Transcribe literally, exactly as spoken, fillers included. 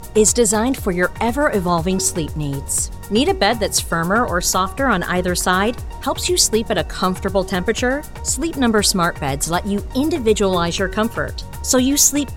is designed for your ever-evolving sleep needs. Need a bed that's firmer or softer on either side? Helps you sleep at a comfortable temperature? Sleep Number smart beds let you individualize your comfort, so you sleep